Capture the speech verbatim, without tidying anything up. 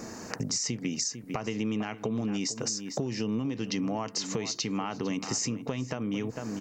de civis para eliminar comunistas, cujo número de mortes foi estimado entre cinquenta mil